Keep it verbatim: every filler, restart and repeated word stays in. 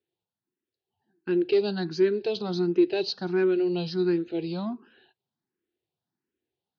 En queden exemptes les entitats que reben una ajuda inferior